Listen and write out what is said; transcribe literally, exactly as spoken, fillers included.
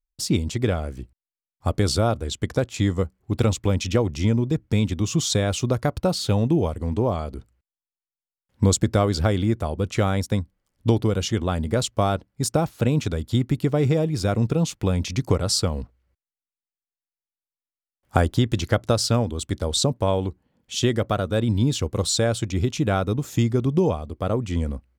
paciente grave. Apesar da expectativa, o transplante de Aldino depende do sucesso da captação do órgão doado. No Hospital Israelita Albert Einstein, doutora Shirline Gaspar está à frente da equipe que vai realizar um transplante de coração. A equipe de captação do Hospital São Paulo chega para dar início ao processo de retirada do fígado doado para Aldino.